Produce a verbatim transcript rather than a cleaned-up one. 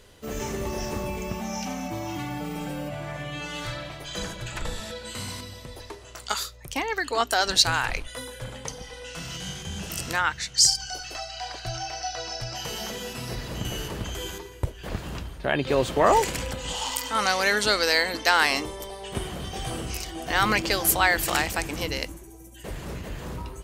Ugh, I can't ever go out the other side. Noxious. Trying to kill a squirrel? I don't know, whatever's over there is dying. Now I'm gonna kill a firefly if I can hit it.